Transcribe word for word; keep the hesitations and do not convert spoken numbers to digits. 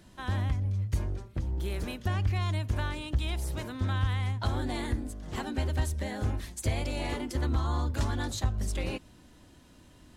Give me back credit, buying gifts with my own ends. Haven't paid the first bill, steady heading to the mall, going on shopping street.